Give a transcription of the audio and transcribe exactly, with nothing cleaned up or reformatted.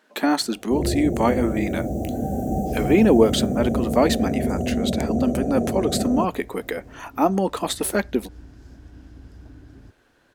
Cast is brought to you by Arena. Arena works with medical device manufacturers to help them bring their products to market quicker and more cost effectively.